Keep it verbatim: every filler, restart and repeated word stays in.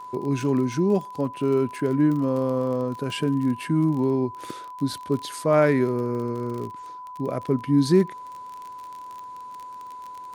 au jour le jour. Quand euh, tu allumes euh, ta chaîne YouTube ou, ou Spotify euh, ou Apple Music,